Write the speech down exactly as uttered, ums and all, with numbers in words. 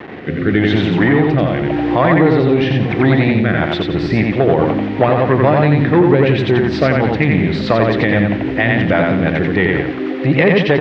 It produces real-time, high-resolution three D maps of the seafloor while providing co-registered simultaneous side-scan and bathymetric data. The Edge